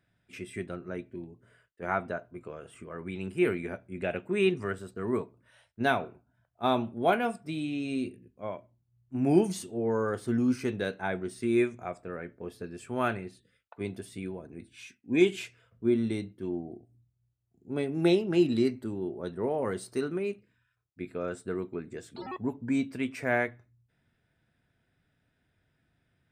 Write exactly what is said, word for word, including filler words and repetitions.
which is you don't like to to have that because you are winning here. You ha- you got a queen versus the rook. Now, um, one of the uh, moves or solution that I received after I posted this one is queen to c one, which which will lead to may may, may lead to a draw or a stalemate because the rook will just go rook b three check.